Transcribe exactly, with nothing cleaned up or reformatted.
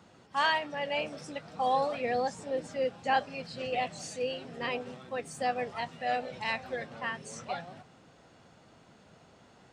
Hi, my name is Nicole. You're listening to W G F C ninety point seven F M, Accra, Catskill.